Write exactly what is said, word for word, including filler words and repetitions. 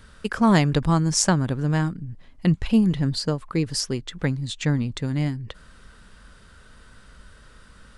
He climbed upon the summit of the mountain, and pained himself grievously to bring his journey to an end.